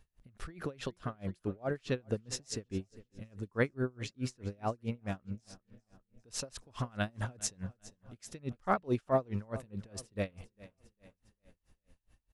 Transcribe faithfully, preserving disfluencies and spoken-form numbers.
In pre-glacial times, the watershed of the Mississippi and of the great rivers east of the Allegheny Mountains, the Susquehanna and Hudson, extended probably farther north than it does today.